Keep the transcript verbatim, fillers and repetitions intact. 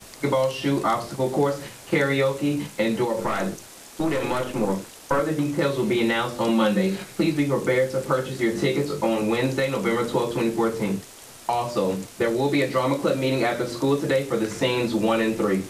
basketball shoe, obstacle course, karaoke, and door prizes, food, and much more. Further details will be announced on Monday. Please be prepared to purchase your tickets on Wednesday, November twelfth, twenty fourteen. Also, there will be a drama club meeting after school today for the scenes one and three.